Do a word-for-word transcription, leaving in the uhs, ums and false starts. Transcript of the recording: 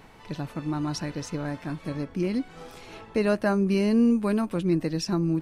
que es la forma más agresiva de cáncer de piel. Pero también, bueno, pues me interesa mucho